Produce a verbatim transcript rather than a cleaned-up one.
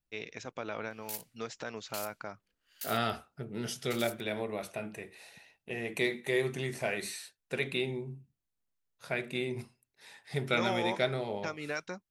eh, esa palabra no, no es tan usada acá. Ah, nosotros la empleamos bastante. Eh, ¿qué, qué utilizáis? ¿Trekking? ¿Hiking? ¿En plan No, americano? o- caminata.